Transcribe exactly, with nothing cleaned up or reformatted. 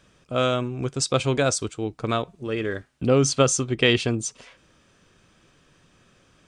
um, with a special guest, which will come out later. No specifications.